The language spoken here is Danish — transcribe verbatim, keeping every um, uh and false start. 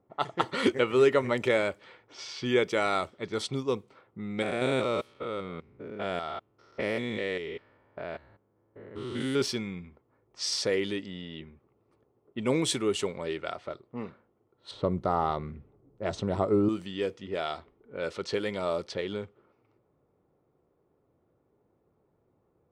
Jeg ved ikke, om man kan sige, at jeg, at jeg snyder, men øh, øh, øh, lyder sin sale i, i nogle situationer i hvert fald, mm. som, der, ja, som jeg har øvet via de her øh, fortællinger og tale.